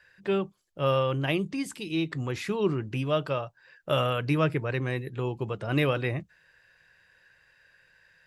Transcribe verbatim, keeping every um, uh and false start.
Nineties की एक मशहूर डीवा का डीवा के बारे में लोगों को बताने वाले हैं।